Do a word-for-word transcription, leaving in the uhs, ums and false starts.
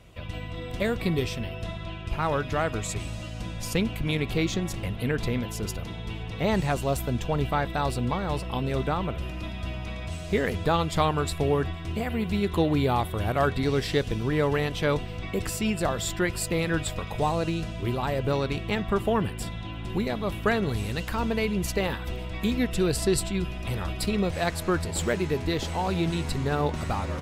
air conditioning, power driver's seat, sync communications and entertainment system, and has less than twenty-five thousand miles on the odometer. Here at Don Chalmers Ford, every vehicle we offer at our dealership in Rio Rancho exceeds our strict standards for quality, reliability, and performance. We have a friendly and accommodating staff, eager to assist you, and our team of experts is ready to dish all you need to know about our